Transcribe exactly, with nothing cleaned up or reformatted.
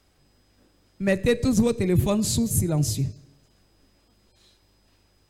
Mettez tous vos téléphones sous silencieux.